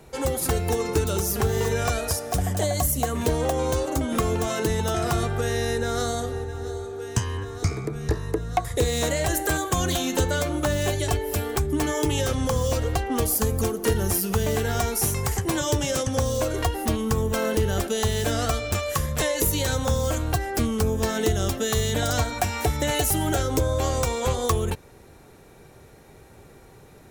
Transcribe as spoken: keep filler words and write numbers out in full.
No se corte las venas, ese amor no vale la pena. Eres tan bonita, tan bella, no mi amor, no se corte las venas. No mi amor, no vale la pena. Ese amor no vale la pena. Es un amor